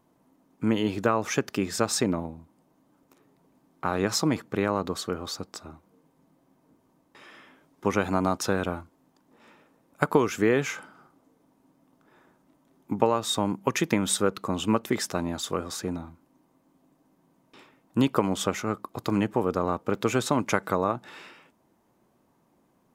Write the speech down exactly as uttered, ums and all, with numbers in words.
mi ich dal všetkých za synov a ja som ich prijala do svojho srdca. Požehnaná dcéra, ako už vieš, bola som očitým svedkom zmrtvých stania svojho syna. Nikomu sa však o tom nepovedala, pretože som čakala,